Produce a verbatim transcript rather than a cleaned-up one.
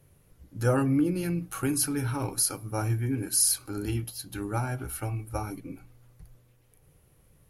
The Armenian princely house of Vaivunis believed to derive from Vagn.